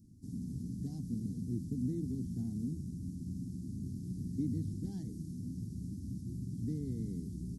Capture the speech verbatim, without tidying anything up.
talking with Sukadeva Goswami, he describes the